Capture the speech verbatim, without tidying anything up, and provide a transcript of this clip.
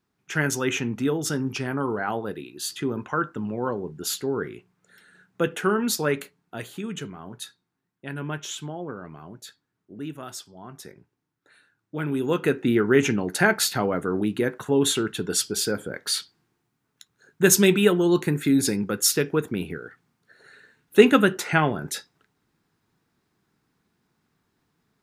translation deals in generalities to impart the moral of the story. But terms like a huge amount and a much smaller amount leave us wanting. When we look at the original text, however, we get closer to the specifics. This may be a little confusing, but stick with me here. Think of a talent